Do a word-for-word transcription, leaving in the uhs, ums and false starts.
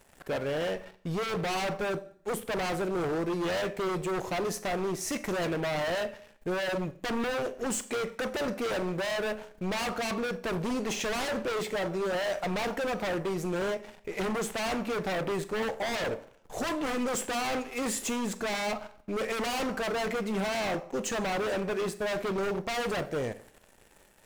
कर रहे हैं। ये बात उस तनाजुर में हो रही है कि जो खालिस्तानी सिख रहनुमा है पन्नू, उसके कत्ल के अंदर नाकाबिल तरदीद शवाहिद पेश कर दिए है अमेरिकन अथॉरिटीज ने हिंदुस्तान की अथॉरिटीज को, और खुद हिंदुस्तान इस चीज का ऐलान कर रहा है कि जी हाँ कुछ हमारे अंदर इस तरह के लोग पाए जाते हैं।